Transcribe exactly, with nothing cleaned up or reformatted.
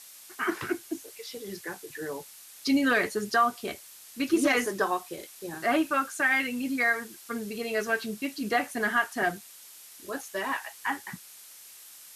It's like I should have just got the drill. Ginny Lawrence says doll kit. Vicky yes, says a doll kit. Yeah. Hey folks, sorry I didn't get here from the beginning. I was watching fifty Ducks in a Hot Tub. What's that? I,